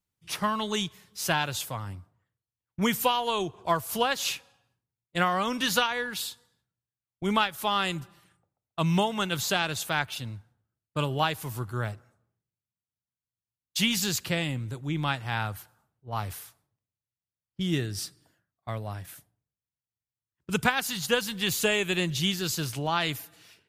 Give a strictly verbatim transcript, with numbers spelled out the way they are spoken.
eternally satisfying. When we follow our flesh and our own desires, we might find a moment of satisfaction, but a life of regret. Jesus came that we might have life. He is our life. But the passage doesn't just say that in Jesus' life